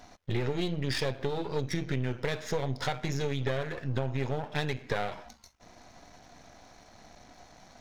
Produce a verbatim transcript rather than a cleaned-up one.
Les ruines du château occupent une plateforme trapézoïdale d'environ un hectare.